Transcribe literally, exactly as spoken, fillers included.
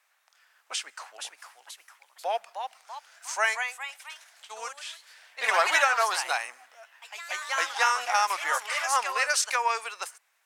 What should we call what should we call, what should we call Bob? Bob? Bob? Frank? Frank? Frank? Frank? George? George? Anyway, anyway, we don't know his name. name. A young, a young armour bearer. Come, let us go over to the